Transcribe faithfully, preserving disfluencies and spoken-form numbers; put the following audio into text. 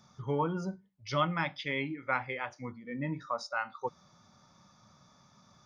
هولز، جان مکی و هیئت مدیره نمیخواستند خود